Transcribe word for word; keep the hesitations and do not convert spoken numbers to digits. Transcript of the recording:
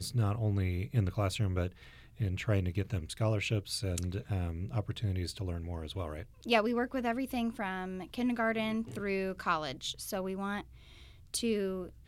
not only in the classroom, but in trying to get them scholarships and um, opportunities to learn more as well, right? Yeah, we work with everything from kindergarten through college. So we want to